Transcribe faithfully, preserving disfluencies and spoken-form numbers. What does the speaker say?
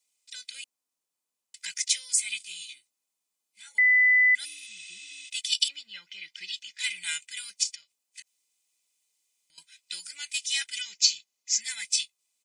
ととい拡張されている。なお、の的意味におけるクリティカルなアプローチとドグマ的アプローチ、すなわち